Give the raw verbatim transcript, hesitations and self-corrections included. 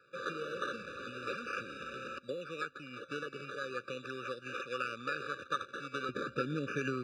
Bonjour à tous, de la grisaille attendue aujourd'hui sur la majeure partie de notre pays. On fait le